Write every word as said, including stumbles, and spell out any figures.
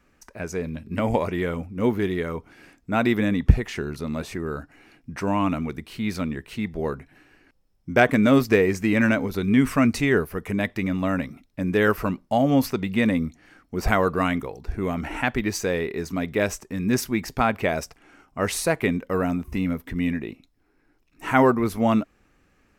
as in no audio, no video, not even any pictures unless you were drawing them with the keys on your keyboard. Back in those days, the internet was a new frontier for connecting and learning, and there from almost the beginning was Howard Rheingold, who I'm happy to say is my guest in this week's podcast, our second around the theme of community. Howard was one